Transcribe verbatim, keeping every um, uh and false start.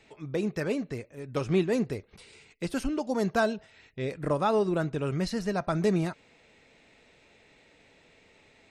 veinte veinte, dos mil veinte. Esto es un documental eh, rodado durante los meses de la pandemia.